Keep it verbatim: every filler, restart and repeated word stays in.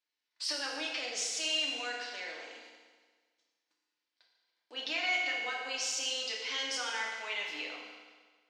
so that we can see more clearly. We get it that what we see depends on our point of view.